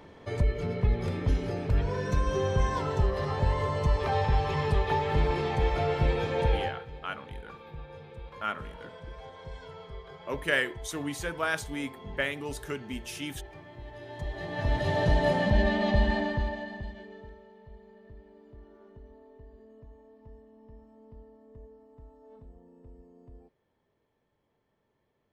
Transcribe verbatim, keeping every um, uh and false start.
Yeah, I don't either. I don't either. Okay, so we said last week Bengals could be Chiefs.